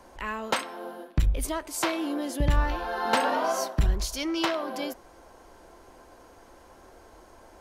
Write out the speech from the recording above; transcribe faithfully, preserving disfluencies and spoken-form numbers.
out. It's not the same as when I was punched in the old days.